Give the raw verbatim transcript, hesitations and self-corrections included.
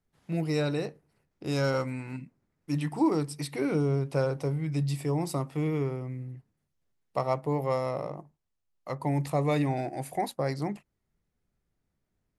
montréalais. Et, euh, et du coup, euh, est-ce que tu as, vu des différences un peu euh, par rapport à, à quand on travaille en, en France, par exemple?